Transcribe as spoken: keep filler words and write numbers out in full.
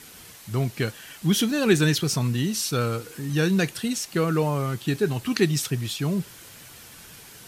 Donc, vous vous souvenez, dans les années soixante-dix, euh, il y a une actrice qui, qui était dans toutes les distributions.